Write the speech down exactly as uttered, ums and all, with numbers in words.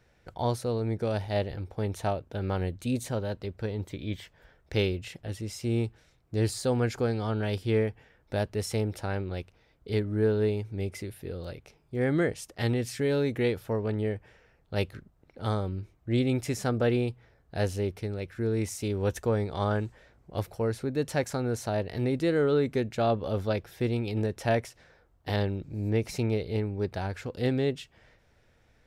Also, let me go ahead and point out the amount of detail that they put into each page. As you see, there's so much going on right here, but at the same time, like, it really makes you feel like you're immersed. And it's really great for when you're like um reading to somebody, as they can like really see what's going on, of course, with the text on the side. And they did a really good job of like fitting in the text and mixing it in with the actual image.